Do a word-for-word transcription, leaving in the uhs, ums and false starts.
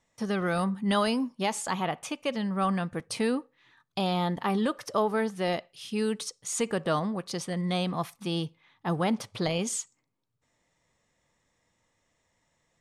to the room, knowing, yes, I had a ticket in row number two. And I looked over the huge Ziggo Dome, which is the name of the event place.